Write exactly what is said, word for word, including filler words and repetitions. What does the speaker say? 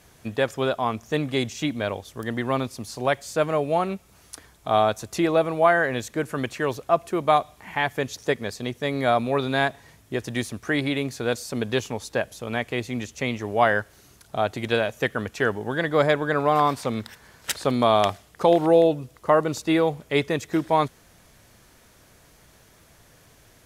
in depth with it on thin gauge sheet metal. So we're going to be running some Select seven oh one. Uh, it's a T eleven wire, and it's good for materials up to about half inch thickness. Anything uh, more than that, you have to do some preheating, so that's some additional steps. So in that case, you can just change your wire uh, to get to that thicker material. But we're going to go ahead, we're going to run on some, some uh, cold rolled carbon steel eighth inch coupons.